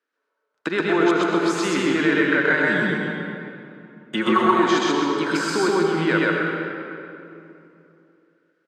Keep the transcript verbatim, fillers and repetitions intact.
требуя, чтобы все верили, как они. И выходит, что их сотни вер.